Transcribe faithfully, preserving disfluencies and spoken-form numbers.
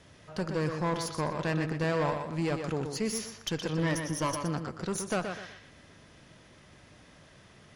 Tako da je horsko remek delo Via Crucis, četrnaest zastanaka krsta,